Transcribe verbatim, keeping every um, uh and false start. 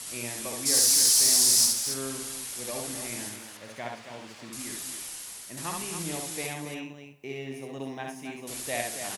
And but we are a church family who serve with open hands as God has called us to here. And how many of you know family is a little messy, a little sad?